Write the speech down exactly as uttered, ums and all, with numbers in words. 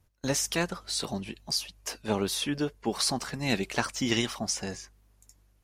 L'escadre se rendit ensuite vers le sud pour s'entraîner avec l'artillerie française.